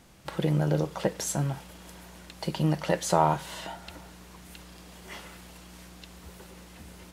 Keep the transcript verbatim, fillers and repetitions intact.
putting the little clips and taking the clips off.